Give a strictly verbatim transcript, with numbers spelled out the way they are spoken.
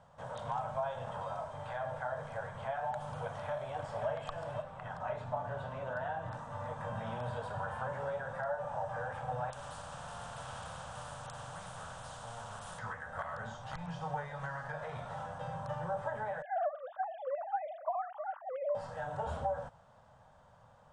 Modified into a cattle car to carry cattle with heavy insulation and ice bunkers on either end. It could be used as a refrigerator car, all perishable items. Refrigerator cars change the way America ate. The refrigerator and this work